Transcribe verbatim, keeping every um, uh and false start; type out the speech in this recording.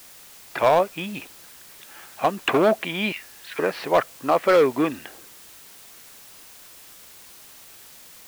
Ta i. Han tok i, så det svartna för ögon.